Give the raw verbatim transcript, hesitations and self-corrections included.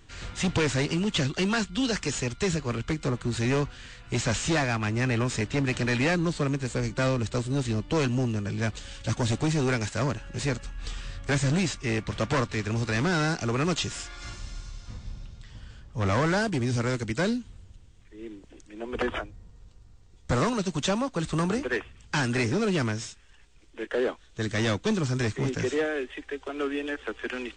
Sí, pues hay, hay muchas, hay más dudas que certeza con respecto a lo que sucedió esa ciaga mañana el once de septiembre, que en realidad no solamente fue afectado a los Estados Unidos, sino todo el mundo en realidad. Las consecuencias duran hasta ahora, ¿no es cierto? Gracias, Luis, eh, por tu aporte. Tenemos otra llamada. Aló, buenas noches. Hola, hola, bienvenidos a Radio Capital. Sí, mi nombre es Andrés. Perdón, ¿no te escuchamos? ¿Cuál es tu nombre? Andrés. Ah, Andrés, ¿de dónde lo llamas? Del Callao. Del Callao. Cuéntanos, Andrés, ¿cómo sí, estás? Quería decirte cuándo vienes a hacer un